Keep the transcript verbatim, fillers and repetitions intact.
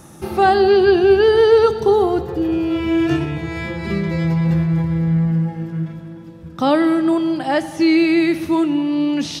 فالقطن قرن أسيف